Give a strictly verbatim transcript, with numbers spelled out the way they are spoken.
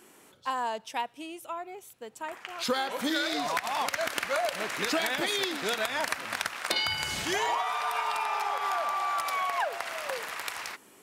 Uh, trapeze artist, the type one. Trapeze. Okay. Oh, that's good. That's good trapeze. Answer. Good answer. Yeah.